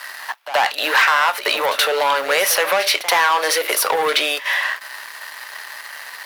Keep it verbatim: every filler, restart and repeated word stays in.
that you have that you want to align with. So write it down as if it's already